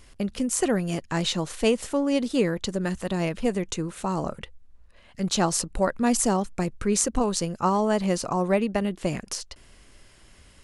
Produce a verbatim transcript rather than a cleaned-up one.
In considering it, I shall faithfully adhere to the method I have hitherto followed, and shall support myself by presupposing all that has already been advanced.